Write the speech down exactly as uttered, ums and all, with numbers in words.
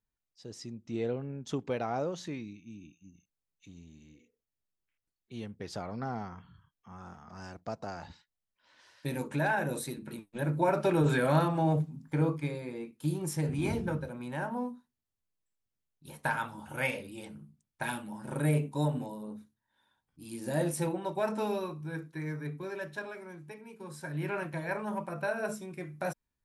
se sintieron superados y, y, y, y- y empezaron a, a- a dar patadas. Pero claro, si el primer cuarto lo llevábamos, creo que quince diez lo terminamos y estábamos re bien, estábamos re cómodos. Y ya el segundo cuarto, este, después de la charla con el técnico, salieron a cagarnos a patadas sin que pase.